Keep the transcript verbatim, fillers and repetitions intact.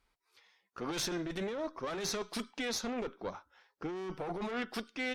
그것을 믿으며 그 안에서 굳게 서는 것과 그 복음을 굳게